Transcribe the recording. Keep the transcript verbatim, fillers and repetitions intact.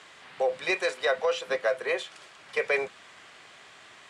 Οπλίτες διακόσιοι δεκατρείς και πενήντα.